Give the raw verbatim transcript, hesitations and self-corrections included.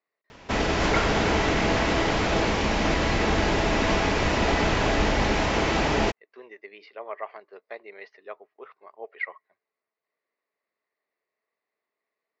ja tundide viisi laval rahvandatud bändimeestel jagub võhma hoopis rohkem.